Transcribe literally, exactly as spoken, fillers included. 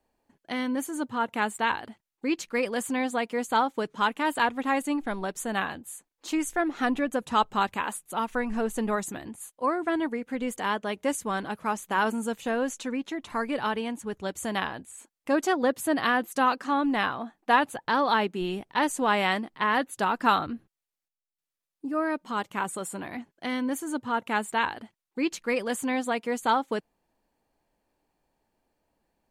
And this is a podcast ad. Reach great listeners like yourself with podcast advertising from Libsyn Ads. Choose from hundreds of top podcasts offering host endorsements, or run a reproduced ad like this one across thousands of shows to reach your target audience with Libsyn Ads. Go to libsyn ads dot com now. That's L I B S Y N ads dot com. You're a podcast listener, and this is a podcast ad. Reach great listeners like yourself with